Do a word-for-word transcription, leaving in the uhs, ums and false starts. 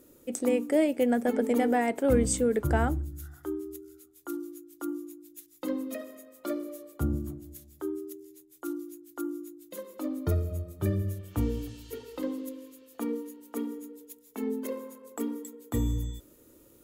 ഇതിലേക്ക് ഈ കിണ്ണത്തപ്പത്തിൻ്റെ ബാറ്റർ ഒഴിച്ചു കൊടുക്കാം.